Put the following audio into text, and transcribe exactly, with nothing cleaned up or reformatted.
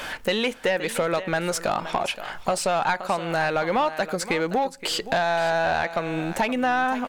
Det er litt det vi føler at mennesker har. Altså, jeg kan lage mat, jeg kan skrive bok, jeg kan tegne,